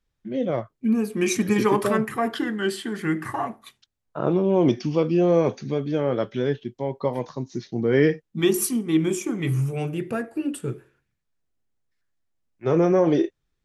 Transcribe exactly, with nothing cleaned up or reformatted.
Mais là, Punaise, mais je suis déjà en t'inquiète train de pas. craquer, monsieur, je craque. Ah non, mais tout va bien, tout va bien. La planète n'est pas encore en train de s'effondrer. Mais si, mais monsieur, mais vous vous rendez pas compte. Non, non, non, mais